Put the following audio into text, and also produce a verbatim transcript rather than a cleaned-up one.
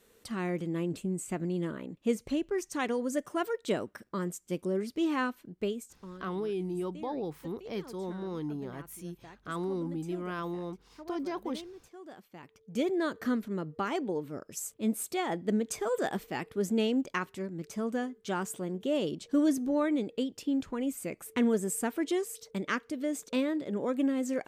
retired in nineteen seventy-nine. His paper's title was a clever joke on Stigler's behalf based on àwọn ènìyàn bọ̀wọ̀ fún ẹ̀tọ́ ọmọnìyàn àti àwọn òmìnira wọn tó jẹ́ kó. The Matilda effect did not come from a Bible verse. Instead, the Matilda effect was named after Matilda Joslyn Gage, who was born in eighteen twenty-six and was a suffragist, an activist, and an organizer